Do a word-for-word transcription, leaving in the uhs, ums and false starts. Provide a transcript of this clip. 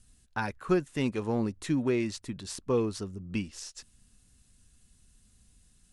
I could think of only two ways to dispose of the beast.